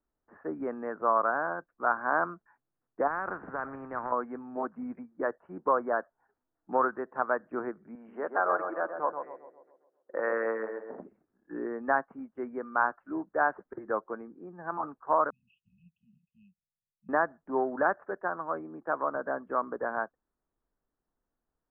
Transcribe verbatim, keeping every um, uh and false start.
نظارت و هم در زمینه‌های مدیریتی باید مورد توجه ویژه قرار گیرد تا نتیجه مطلوب دست پیدا کنیم. این همان کار نه دولت به تنهایی میتواند انجام بدهد